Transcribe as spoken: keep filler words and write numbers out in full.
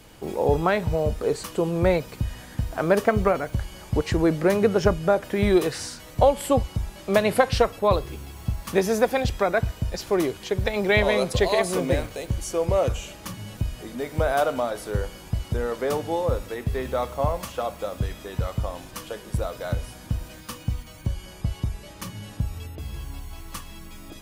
or my hope is to make American product, which we bring the job back to U S, also manufacture quality. This is the finished product. It's for you. Check the engraving, oh, that's check awesome, everything. Man. Thank you so much. Enigma Atomizer. They're available at vape day dot com, shop dot vape day dot com. Check these out, guys.